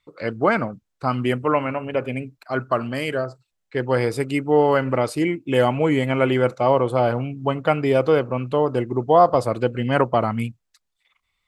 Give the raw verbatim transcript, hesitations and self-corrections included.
es bueno. También por lo menos, mira, tienen al Palmeiras, que pues ese equipo en Brasil le va muy bien en la Libertadores, o sea, es un buen candidato de pronto del grupo A a pasar de primero para mí.